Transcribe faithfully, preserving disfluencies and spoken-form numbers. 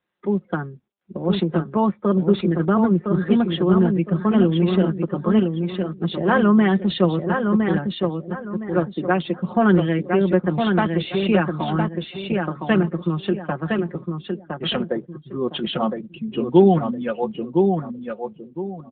פורסם. בוושינגטון פוסט רמזו שמדובר במסמכים הקשורים לביטחון הלאומי של ארצות הברית. השאלה לא מעט השורות הספקולציות. זו הסיבה שככל הנראה התיר בית המשפט השישי האחרון לפרסם את תוכנו של צו החיפוש. יש שם את ההתפצלויות של שם קים ג'ונג און, ניירות ג'ונג און, ניירות ג'ונג און.